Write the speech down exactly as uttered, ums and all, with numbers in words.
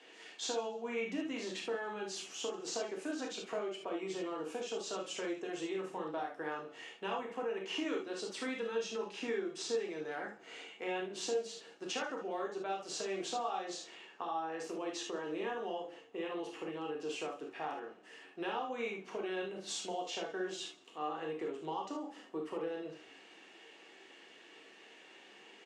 So we did these experiments, sort of the psychophysics approach, by using artificial substrate. There's a uniform background. Now we put in a cube. That's a three-dimensional cube sitting in there. And since the checkerboard's about the same size uh, as the white square in the animal, the animal's putting on a disruptive pattern. Now we put in small checkers, uh, and it goes motto. We put in